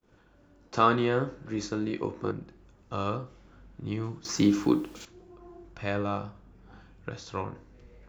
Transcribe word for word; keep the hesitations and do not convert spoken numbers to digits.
Tania recently opened A New Seafood Paella Restaurant